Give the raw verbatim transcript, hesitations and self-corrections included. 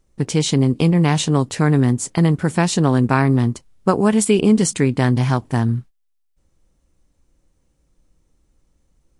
competition in international tournaments and in professional environment, but what has the industry done to help them?